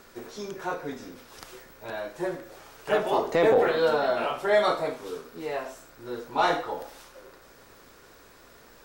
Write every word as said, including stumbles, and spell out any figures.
金閣寺、uh, temp temple, temple, temple, uh, Prema temple. Yes. This Michael.